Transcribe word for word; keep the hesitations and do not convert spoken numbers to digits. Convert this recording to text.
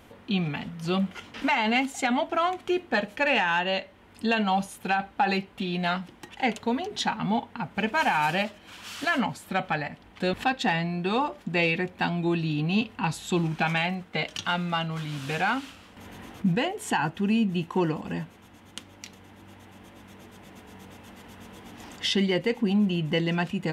in mezzo. Bene, siamo pronti per creare la nostra palettina e cominciamo a preparare la nostra palette facendo dei rettangolini assolutamente a mano libera, ben saturi di colore. Scegliete quindi delle matite